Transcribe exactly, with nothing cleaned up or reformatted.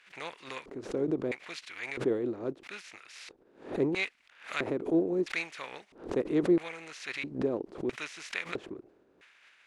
not look as though the bank was doing a very large business. And yet, I had always been told that everyone in the city dealt with this establishment.